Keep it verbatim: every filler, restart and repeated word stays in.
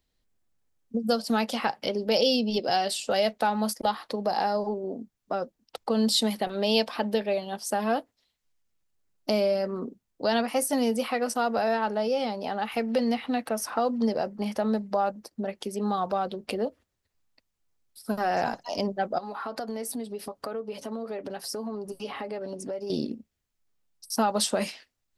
بالظبط، معاكي حق. الباقي بيبقى شوية بتاع مصلحته بقى، وما بتكونش مهتمية بحد غير نفسها. أم، وانا بحس ان دي حاجة صعبة قوي عليا. يعني انا احب ان احنا كصحاب نبقى بنهتم ببعض، مركزين مع بعض وكده. فان ابقى محاطة بناس مش بيفكروا بيهتموا غير بنفسهم، دي حاجة بالنسبة لي صعبة شوية.